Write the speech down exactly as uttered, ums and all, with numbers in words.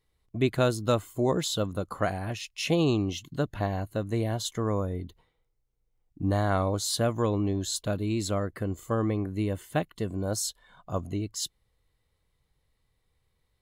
because the force of the crash changed the path of the asteroid. Now, several new studies are confirming the effectiveness of the experiment.